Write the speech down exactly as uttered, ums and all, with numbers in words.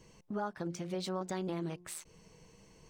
Welcome to Visual Dynamics.